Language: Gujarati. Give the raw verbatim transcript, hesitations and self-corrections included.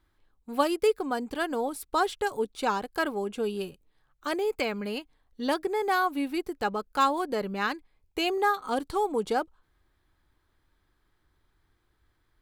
વૈદિક મંત્રનો સ્પષ્ટ ઉચ્ચાર કરવો જોઈએ અને તેમણે લગ્નના વિવિધ તબક્કાઓ દરમિયાન તેમના અર્થો મુજબ